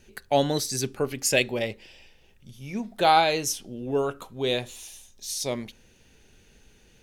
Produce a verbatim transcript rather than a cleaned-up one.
almost is a perfect segue. You guys work with some